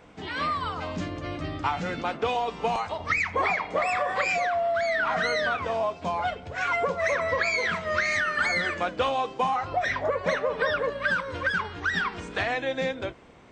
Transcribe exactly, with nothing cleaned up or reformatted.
I heard my dog bark. I heard my dog bark. I heard my dog bark. Standing in the